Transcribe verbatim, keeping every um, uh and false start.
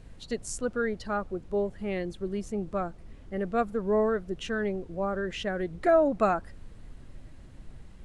its slippery top with both hands, releasing Buck, and above the roar of the churning water shouted, "Go, Buck!"